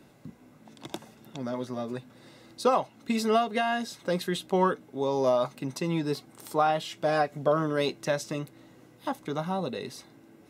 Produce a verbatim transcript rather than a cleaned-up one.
Well, that was lovely. So, peace and love, guys. Thanks for your support. We'll uh, continue this flashback burn rate testing after the holidays.